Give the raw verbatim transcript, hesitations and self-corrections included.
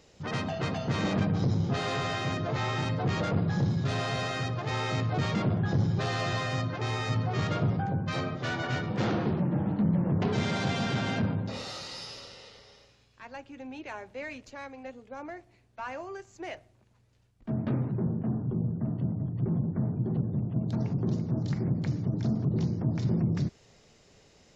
I'd like you to meet our very charming little drummer, Viola Smith.